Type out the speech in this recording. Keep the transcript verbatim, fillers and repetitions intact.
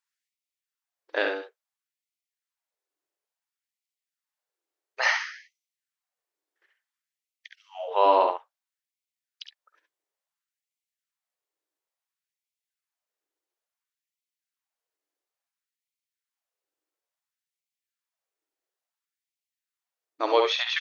Evet. Oha! Ama bir şey